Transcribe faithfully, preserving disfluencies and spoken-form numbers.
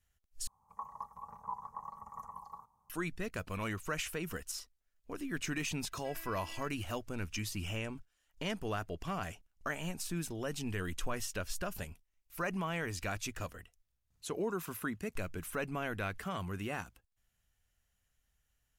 Free pickup on all your fresh favorites. Whether your traditions call for a hearty helping of juicy ham, ample apple pie, or Aunt Sue's legendary twice-stuffed stuffing, Fred Meyer has got you covered. So order for free pickup at fred meyer dot com or the app.